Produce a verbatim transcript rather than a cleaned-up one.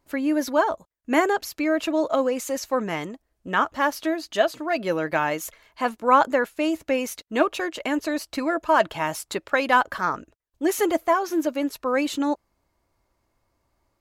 for you as well. Man Up Spiritual Oasis for Men, not pastors, just regular guys, have brought their faith-based No Church Answers Tour podcast to pray dot com. Listen to thousands of inspirational